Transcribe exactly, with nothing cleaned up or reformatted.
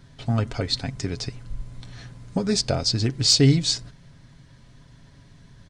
apply post activity. What this does is it receives